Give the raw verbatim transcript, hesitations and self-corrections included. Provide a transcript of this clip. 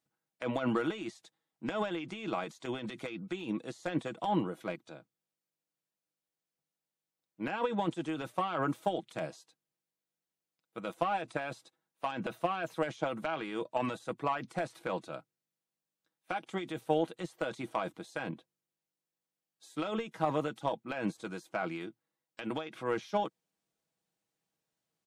and when released, no L E D lights to indicate beam is centered on reflector. Now we want to do the fire and fault test. For the fire test, find the fire threshold value on the supplied test filter. Factory default is thirty-five percent. Slowly cover the top lens to this value and wait for a short